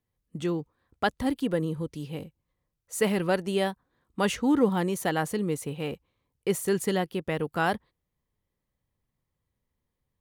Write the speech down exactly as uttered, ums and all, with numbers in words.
جو پتھر کی بنی ہوتی ہے سہروردیہ مشہور روحانی سلاسل میں سے ہے اس سلسلہ کے پیروکار